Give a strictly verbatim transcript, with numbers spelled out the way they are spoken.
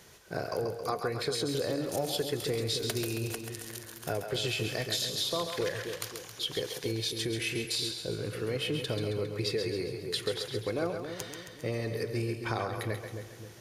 uh, operating systems, and also contains the uh, Precision X software. So get these two sheets of information telling you about P C I E Express three point oh and the Power Connect